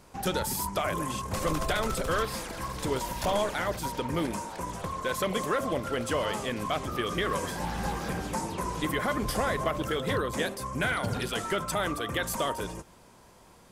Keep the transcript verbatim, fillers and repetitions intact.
to the stylish, from down to earth to as far out as the moon. There's something for everyone to enjoy in Battlefield Heroes. If you haven't tried Battlefield Heroes yet, now is a good time to get started.